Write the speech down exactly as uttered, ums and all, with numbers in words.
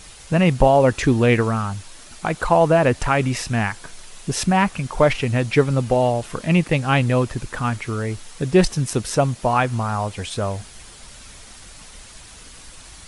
then a ball or two later on. I call that a tidy smack. The smack in question had driven the ball, for anything I know to the contrary, a distance of some five miles or so.